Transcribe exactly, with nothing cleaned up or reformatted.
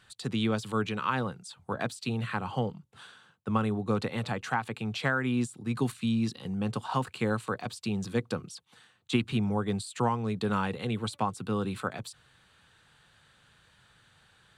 to the U S Virgin Islands, where Epstein had a home. The money will go to anti-trafficking charities, legal fees, and mental health care for Epstein's victims. J P Morgan strongly denied any responsibility for Epstein.